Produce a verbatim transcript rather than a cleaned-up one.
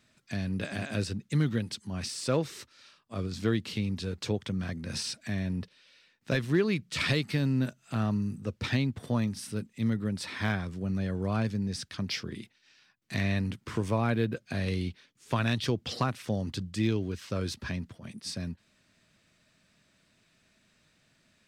And as an immigrant myself, I was very keen to talk to Magnus, and they've really taken um, the pain points that immigrants have when they arrive in this country and provided a financial platform to deal with those pain points. And